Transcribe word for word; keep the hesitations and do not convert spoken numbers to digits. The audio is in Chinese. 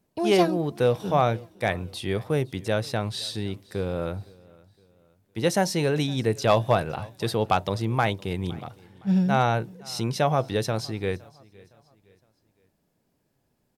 业务的话，感觉会比较像是一个，比较像是一个利益的交换啦，就是我把东西卖给你嘛。嗯、那行销话比较像是一个